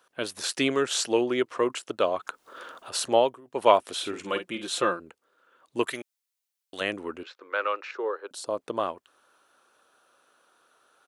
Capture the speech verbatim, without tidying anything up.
As the steamer slowly approached the dock, a small group of officers might be discerned, looking landward as the men on shore had sought them out.